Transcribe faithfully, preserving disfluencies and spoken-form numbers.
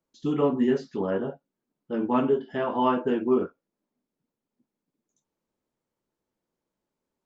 stood on the escalator, they wondered how high they were.